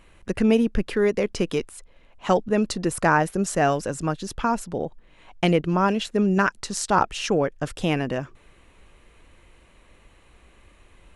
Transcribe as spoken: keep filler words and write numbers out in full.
The committee procured their tickets, helped them to disguise themselves as much as possible, and admonished them not to stop short of Canada.